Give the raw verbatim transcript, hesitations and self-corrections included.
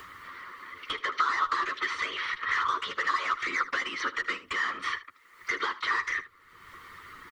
Get the file out of the safe. I'll keep an eye out for your buddies with the big guns. Good luck, Jack.